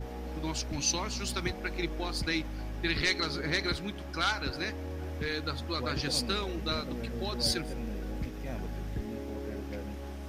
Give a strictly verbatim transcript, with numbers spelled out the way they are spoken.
do nosso consórcio, justamente para que ele possa daí ter regras, regras muito claras, né? É, da, da gestão, da, do que pode ser